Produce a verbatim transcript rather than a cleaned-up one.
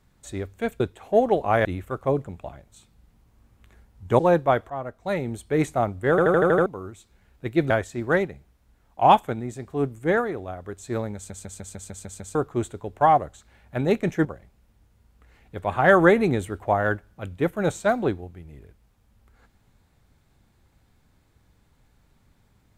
See a fifth the total I D for code compliance. Don't led by product claims based on various numbers that give the I C rating. Often these include very elaborate sealing for acoustical products, and they contribute. If a higher rating is required, a different assembly will be needed.